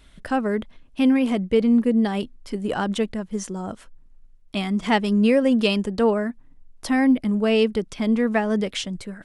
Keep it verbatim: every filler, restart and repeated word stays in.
Recovered, Henry had bidden good night to the object of his love, and, having nearly gained the door, turned and waved a tender valediction to her.